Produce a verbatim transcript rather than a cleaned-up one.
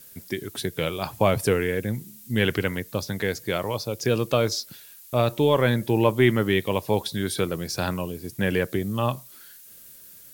yksiköllä viisisataakolmekymmentäkahdeksan mielipidemittausten keskiarvossa. Et sieltä taisi äh, tuorein tulla viime viikolla Fox Newsilta, missä hän oli siis neljä pinnaa